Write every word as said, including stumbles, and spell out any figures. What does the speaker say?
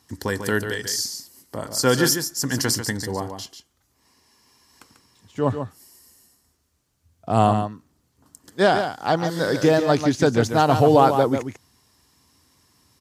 and play third base. But so just, just some interesting things to watch. Sure. Um, yeah, I mean, again, like you said, there's not a whole lot that we